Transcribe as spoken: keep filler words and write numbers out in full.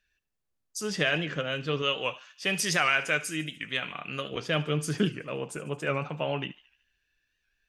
之前你可能就是我先记下来再自己理一遍嘛，那我现在不用自己理了，我只我只要让他帮我理。